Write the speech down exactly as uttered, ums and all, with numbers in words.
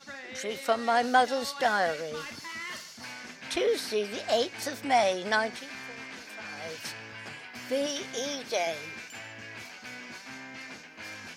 From my mother's diary. Tuesday, the eighth of May, nineteen forty-five. V E Day.